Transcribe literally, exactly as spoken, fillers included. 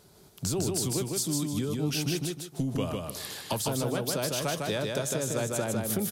So, so zurück, zurück zu Jürgen Schmidt-Huber. Auf seiner, Auf seiner Website schreibt er, dass er seit seinem fünften